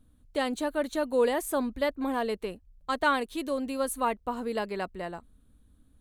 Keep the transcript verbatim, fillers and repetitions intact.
त्यांच्याकडच्या गोळ्या संपल्यात म्हणाले ते. आता आणखी दोन दिवस वाट पाहावी लागेल आपल्याला.